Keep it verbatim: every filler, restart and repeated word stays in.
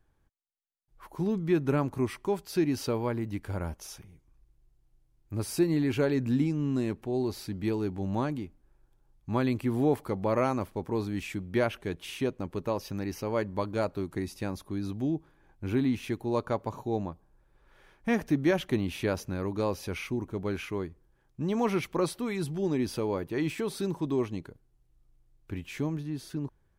В клубе драм-кружковцы рисовали декорации. На сцене лежали длинные полосы белой бумаги. Маленький Вовка Баранов по прозвищу Бяшка тщетно пытался нарисовать богатую крестьянскую избу, жилище кулака Пахома. «Эх ты, Бяшка несчастная!» — ругался Шурка Большой. «Не можешь простую избу нарисовать, а еще сын художника». «При чем здесь сын